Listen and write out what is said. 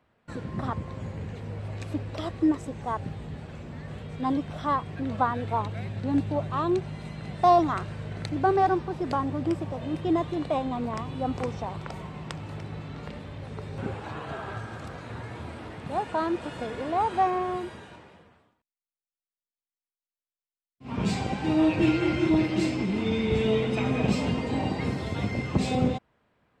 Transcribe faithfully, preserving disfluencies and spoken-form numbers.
Sikat, sikat na sikat na likha ni Van Gogh. Yun po ang tenga. Diba meron po si Van Gogh yung sikat, yung kinat yung tenga niya, yan po siya. Welcome to K eleven.